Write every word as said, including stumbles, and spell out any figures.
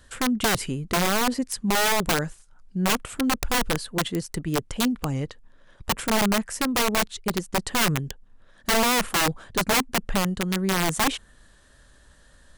From duty derives its moral worth not from the purpose which is to be attained by it, but from the maxim by which it is determined, and therefore does not depend on the realization